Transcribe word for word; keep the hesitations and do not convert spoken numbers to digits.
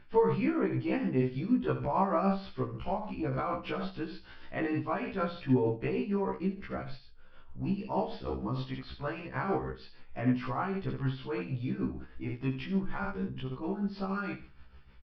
For here again, if you debar us from talking about justice and invite us to obey your interests, we also must explain ours and try to persuade you if the two happen to coincide.